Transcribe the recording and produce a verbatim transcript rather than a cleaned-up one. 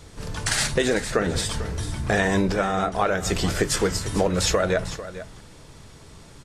He's an extremist, and uh, I don't think he fits with modern Australia.